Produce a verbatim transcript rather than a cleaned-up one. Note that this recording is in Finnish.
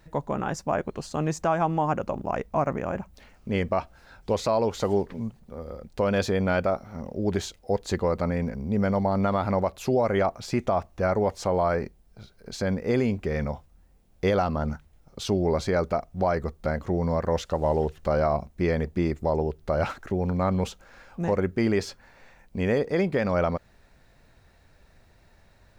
kokonaisvaikutus on, niin sitä on ihan mahdoton vai arvioida. Niinpä. Tuossa alussa, kun toin esiin näitä uutisotsikoita, niin nimenomaan nämähän ovat suoria sitaatteja ruotsalaisen elinkeinoelämän suulla sieltä vaikuttaen. Kruunu on roskavaluutta ja pieni piip-valuutta ja kruunun annus horribilis. Niin elinkeinoelämä